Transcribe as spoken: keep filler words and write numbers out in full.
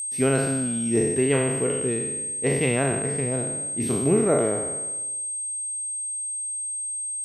y destella muy fuerte. Es genial, es genial. Y son muy raras.